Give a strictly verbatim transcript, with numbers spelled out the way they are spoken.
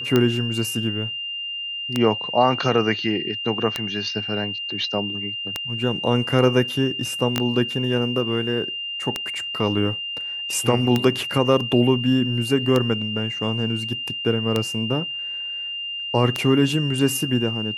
Arkeoloji müzesi gibi. Yok. Ankara'daki etnografi müzesine falan gittim. İstanbul'a gitmedim. Hocam Ankara'daki İstanbul'dakinin yanında böyle çok küçük kalıyor. Hmm. İstanbul'daki kadar dolu bir müze görmedim ben şu an henüz gittiklerim arasında. Arkeoloji müzesi bir de hani